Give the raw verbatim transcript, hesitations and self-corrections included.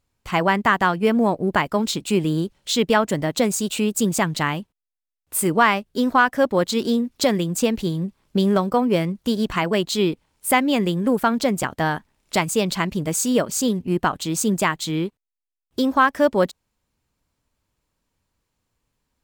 台湾大道约莫五百公尺距离，是标准的镇西区镜像宅。此外，樱花科博之音镇临千坪，明龙公园第一排位置，三面临路方正角的，展现产品的稀有性与保值性价值。樱花科博